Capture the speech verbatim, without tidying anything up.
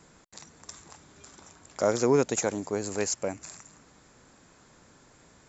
как зовут эту черненькую из всп